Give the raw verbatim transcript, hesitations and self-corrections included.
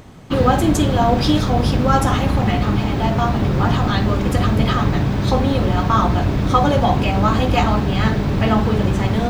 หรือว่าจริงๆแล้วพี่เขาคิดว่าจะให้คนไหนทำแทนได้บ้างหมายถึงว่าทำงานบทที่จะทำได้ทันน่ะเขามีอยู่แล้วเปล่าแบบเขาก็เลยบอกแกว่าให้แกเอาอันเนี้ยไปลองคุยกับดีไซเนอร์